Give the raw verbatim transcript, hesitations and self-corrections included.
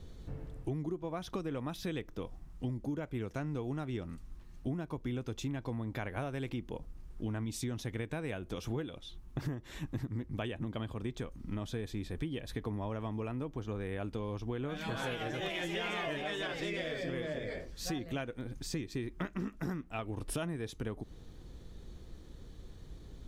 Un grupo vasco de lo más selecto, un cura pilotando un avión, una copiloto china como encargada del equipo, una misión secreta de altos vuelos. Vaya, nunca mejor dicho, no sé si se pilla, es que como ahora van volando, pues lo de altos vuelos... Sí, claro, sí, sí. Agurtzane despreocup...